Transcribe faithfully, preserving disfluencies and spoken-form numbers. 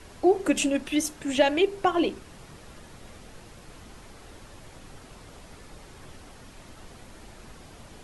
Ou que tu ne puisses plus jamais parler.